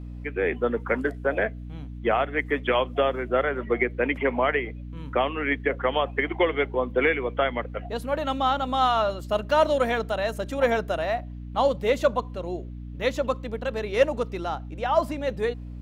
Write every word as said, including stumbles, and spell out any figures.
ಇದನ್ನು ಖಂಡಿಸ್ತಾನೆ. ಯಾರಕ್ಕೆ ಜವಾಬ್ದಾರರು ಇದ್ದಾರೆ ಅದ್ರ ಬಗ್ಗೆ ತನಿಖೆ ಮಾಡಿ ಕಾನೂನು ರೀತಿಯ ಕ್ರಮ ತೆಗೆದುಕೊಳ್ಬೇಕು ಅಂತ ಹೇಳಿ ಒತ್ತಾಯ ಮಾಡ್ತಾರೆ. ಎಸ್ ನೋಡಿ, ನಮ್ಮ ನಮ್ಮ ಸರ್ಕಾರದವರು ಹೇಳ್ತಾರೆ, ಸಚಿವರು ಹೇಳ್ತಾರೆ, ನಾವು ದೇಶಭಕ್ತರು, ದೇಶಭಕ್ತಿ ಬಿಟ್ರೆ ಬೇರೆ ಏನು ಗೊತ್ತಿಲ್ಲ. ಇದು ಯಾವ ಸೀಮೆ ದ್ವೇಷ